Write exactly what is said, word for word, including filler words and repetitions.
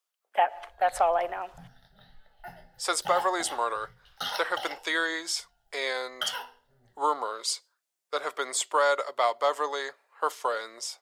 That that's all I know. Since Beverly's murder, there have been theories and rumors that have been spread about Beverly, her friends,